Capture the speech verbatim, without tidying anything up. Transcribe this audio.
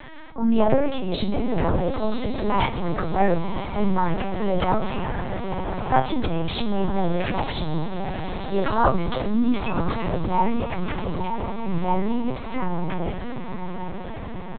On the other occasion, Isabel had posted to Latin and converted and Mike in Philadelphia. But today she made no reflection. The apartment only sounds very and very, very sounded.